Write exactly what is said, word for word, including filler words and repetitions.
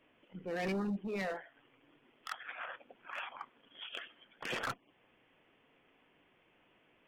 Is there anyone here?